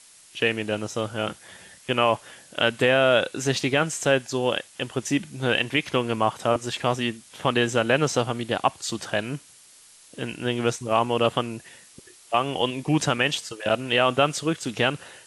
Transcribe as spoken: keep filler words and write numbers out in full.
Jamie Lannister, ja. Genau. Äh, der sich die ganze Zeit so im Prinzip eine Entwicklung gemacht hat, sich quasi von dieser Lannister-Familie abzutrennen, in, in einem gewissen Rahmen oder von Rang und ein guter Mensch zu werden, ja, und dann zurückzukehren.